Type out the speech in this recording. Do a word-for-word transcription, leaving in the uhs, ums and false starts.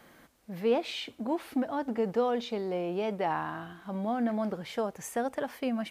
ויש גוף מאוד גדול של ידע, המון המון דרשות, עשרת אלפים, משהו